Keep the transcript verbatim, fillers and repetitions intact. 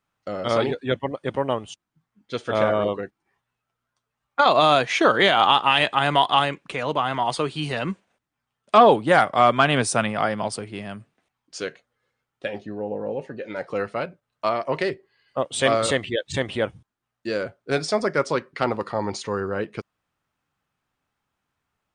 Uh, uh, your, your, your pronouns. Just for chat, uh, real quick. Oh, uh, sure, yeah. I, I, I am, I am Caleb. I am also he, him. Oh, yeah. Uh, my name is Sunny. I am also he, him. Sick. Thank you, Rolla Rolla, for getting that clarified. Uh, okay. Oh, same, uh, same here. Same here. Yeah, and it sounds like that's like kind of a common story, right? Because